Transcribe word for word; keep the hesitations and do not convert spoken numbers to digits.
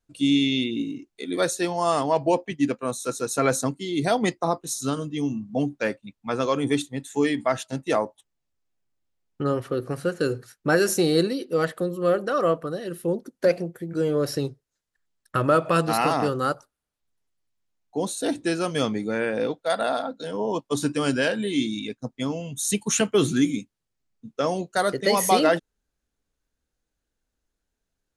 que ele vai ser uma, uma boa pedida para a nossa seleção, que realmente estava precisando de um bom técnico, mas agora o investimento foi bastante alto. Não, foi, com certeza. Mas assim, ele, eu acho que é um dos maiores da Europa, né? Ele foi o único técnico que ganhou, assim, a maior parte dos Ah, campeonatos. com certeza, meu amigo. É, o cara ganhou, pra você ter uma ideia, ele é campeão cinco Champions League. Então o cara Ele tem tem uma cinco. bagagem.